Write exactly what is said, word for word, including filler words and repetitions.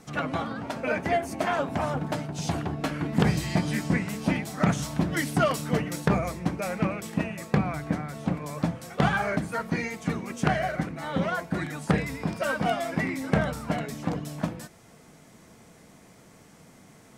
Come on, let's go on. Widzi, widzi, wraż, wysoko już tam da nogi bagażo. Bardzo widziu czerna, łakuju syn, towary rozdają.